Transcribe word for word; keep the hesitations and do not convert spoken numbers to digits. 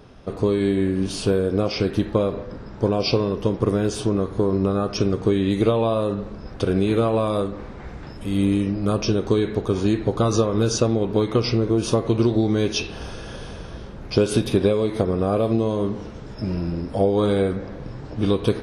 Na koji se naša ekipa ponašala na tom prvenstvu, na način na koji je igrala, trenirala i način na koji je pokazala ne samo odbojkašu, nego i svako drugo umeće. Čestitke devojkama, naravno. Ovo je bilo tek